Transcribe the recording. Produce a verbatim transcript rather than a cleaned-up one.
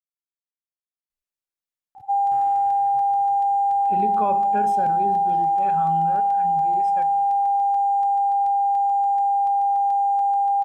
Helicopter service built a hangar and base at